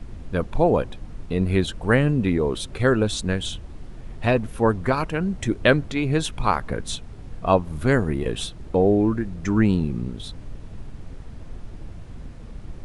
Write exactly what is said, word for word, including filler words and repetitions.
The poet, in his grandiose carelessness, had forgotten to empty his pockets of various old dreams.